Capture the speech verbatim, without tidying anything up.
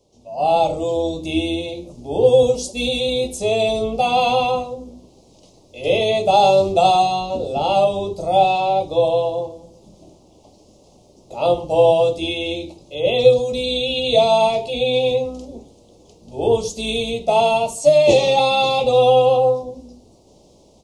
Barrutik bustitzen da, edan da lautrago. Kanpotik euriakin, bustita zeharo.